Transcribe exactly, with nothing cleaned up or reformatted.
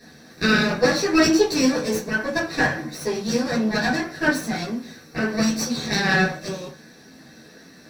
Uh, what you're going to do is work with a partner. So you and one other person are going to have a